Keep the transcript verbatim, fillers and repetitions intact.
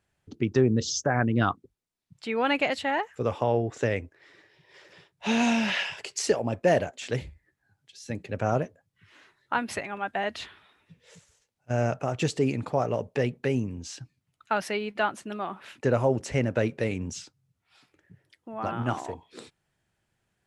to be doing this standing up. Do you want to get a chair? For the whole thing. I could sit on my bed, actually. Just thinking about it. I'm sitting on my bed. Uh, but I've just eaten quite a lot of baked beans. Oh, so you're dancing them off? Did a whole tin of baked beans. Wow. Like nothing.